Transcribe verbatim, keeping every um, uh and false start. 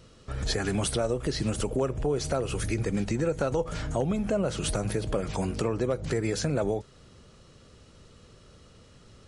Se ha demostrado que si nuestro cuerpo está lo suficientemente hidratado, aumentan las sustancias para el control de bacterias en la boca.